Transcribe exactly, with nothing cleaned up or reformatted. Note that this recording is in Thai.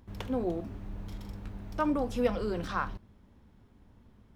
หนูต้องดูคิวอย่างอื่นค่ะ